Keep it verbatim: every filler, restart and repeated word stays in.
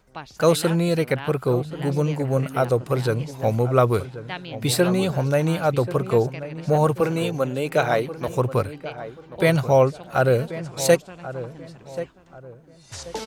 गावसोरनि रेकेटफोरखौ गुबुन-गुबुन आदबफोरजों हमोब्लाबो, बिसोरनि हमनायनि आदबफोरखौ महरफोरनि मोननै गाहाय नखरफोर, पेनह'ल्ड आरो शेक